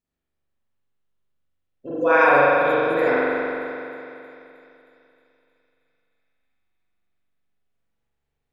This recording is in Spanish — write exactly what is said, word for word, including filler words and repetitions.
Wow, qué locura.